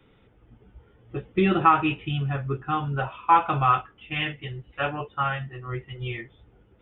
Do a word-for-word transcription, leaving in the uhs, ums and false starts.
The field hockey team have become the Hockomock champions several times in recent years.